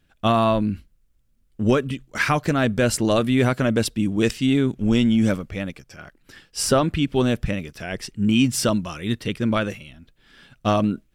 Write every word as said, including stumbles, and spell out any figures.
Um, what? Do, how can I best love you? How can I best be with you when you have a panic attack? Some people, when they have panic attacks, need somebody to take them by the hand. Um,